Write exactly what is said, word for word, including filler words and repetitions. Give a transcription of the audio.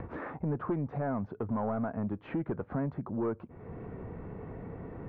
In the twin towns of Moama and Echuca, the frantic work